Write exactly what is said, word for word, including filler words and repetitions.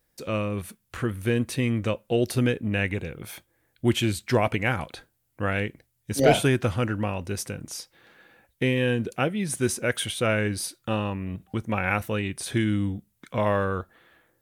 of preventing the ultimate negative, which is dropping out, right? Especially yeah. at the hundred mile distance. And I've used this exercise um, with my athletes who are